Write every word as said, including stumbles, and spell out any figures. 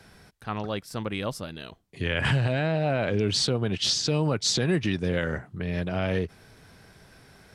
kind of like somebody else I know. Yeah, there's so much, so much synergy there, man. I